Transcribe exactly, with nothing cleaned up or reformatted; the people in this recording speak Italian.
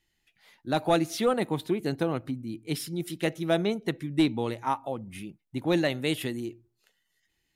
La coalizione costruita intorno al P D è significativamente più debole a oggi di quella invece di